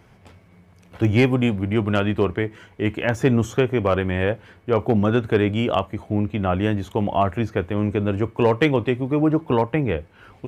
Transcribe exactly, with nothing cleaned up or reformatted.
तो ये वीडियो बुनियादी तौर पे एक ऐसे नुस्खे के बारे में है जो आपको मदद करेगी आपकी खून की नालियाँ, जिसको हम आर्टरीज़ कहते हैं, उनके अंदर जो क्लॉटिंग होती है, क्योंकि वो जो क्लॉटिंग है